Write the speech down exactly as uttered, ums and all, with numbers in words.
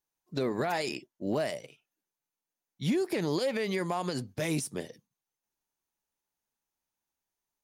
the right way. You can live in your mama's basement.